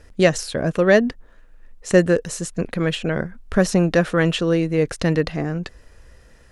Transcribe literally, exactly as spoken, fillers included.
"Yes, Sir Ethelred," said the Assistant Commissioner, pressing deferentially the extended hand.